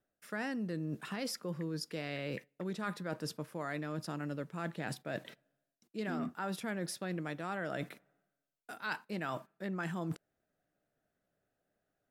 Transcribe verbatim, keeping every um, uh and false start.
friend in high school who was gay. We talked about this before. I know it's on another podcast, but, you know, mm. I was trying to explain to my daughter, like, I, you know, in my home